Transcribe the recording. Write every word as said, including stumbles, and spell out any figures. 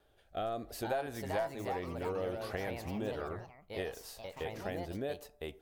Um, so that um, is exactly, so that is exactly what a neurotransmitter, neurotransmitter is. is. It, it transmits a